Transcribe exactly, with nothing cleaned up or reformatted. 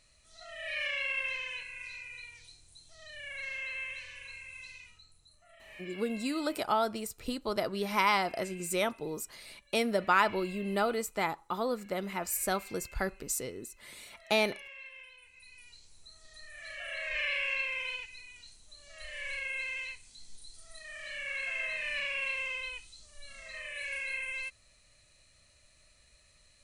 When you look at all of these people that we have as examples in the Bible, you notice that all of them have selfless purposes. And